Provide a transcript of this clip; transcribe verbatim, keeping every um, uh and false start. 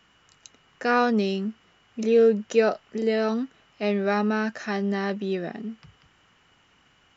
Gao Ning Liew Geok Leong and Rama Kannabiran